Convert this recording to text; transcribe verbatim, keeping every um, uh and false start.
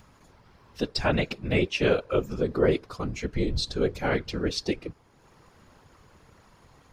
The tannic nature of the grape contributes to a characteristic